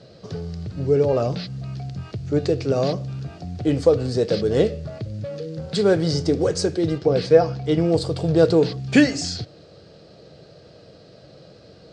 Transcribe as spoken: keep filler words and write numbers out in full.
Ou alors là, peut-être là. Et une fois que vous êtes abonné, tu vas visiter whatsappeli point F R et nous on se retrouve bientôt. Peace!